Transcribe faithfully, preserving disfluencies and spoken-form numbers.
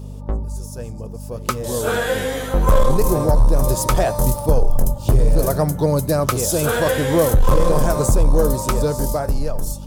It's the same motherfucking yeah. road. Yeah. Nigga walked down this path before. Yeah. Feel like I'm going down the yeah. same fucking road. Yeah. Don't have the same worries yeah. as everybody else.